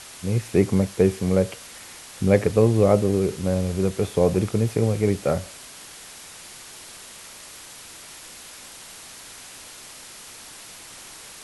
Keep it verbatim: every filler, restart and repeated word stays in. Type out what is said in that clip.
Nem sei como é que tá esse moleque. Esse moleque é tão zoado, né, na vida pessoal dele que eu nem sei como é que ele tá.